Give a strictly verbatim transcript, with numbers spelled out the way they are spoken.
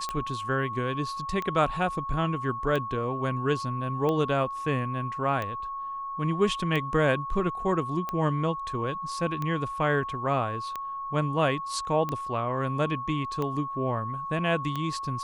Next, which is very good, is to take about half a pound of your bread dough when risen and roll it out thin and dry it. When you wish to make bread, put a quart of lukewarm milk to it, set it near the fire to rise. When light, scald the flour and let it be till lukewarm, then add the yeast and